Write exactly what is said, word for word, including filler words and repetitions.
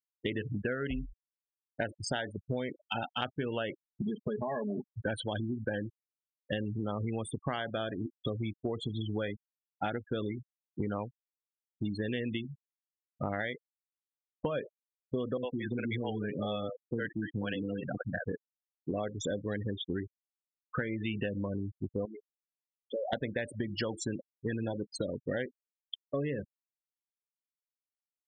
They did him dirty. That's besides the point. I, I feel like he just played horrible. That's why he was benched. And, you know, he wants to cry about it, so he forces his way out of Philly. You know, he's in Indy. All right. But Philadelphia is going to be holding uh, thirty-three point eight million dollars cap hit. Largest ever in history. Crazy dead money, you feel me? So I think that's big jokes in, in and of itself, right? Oh, yeah.